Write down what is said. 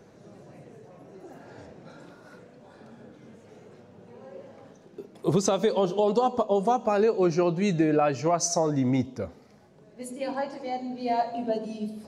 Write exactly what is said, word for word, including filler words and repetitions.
Vous savez, on, doit, on va parler aujourd'hui de la joie sans limite. Wisst ihr, heute werden wir über die